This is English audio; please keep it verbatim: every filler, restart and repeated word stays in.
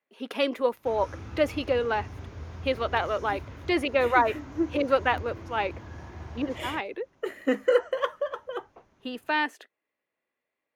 he came to a fork. Does he go left? Here's what that looked like. Does he go right? Here's what that looks like. You decide. He first